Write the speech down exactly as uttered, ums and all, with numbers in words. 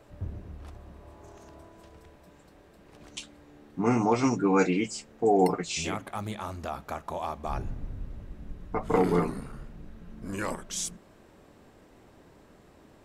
Мы можем говорить по-орочи. Попробуем.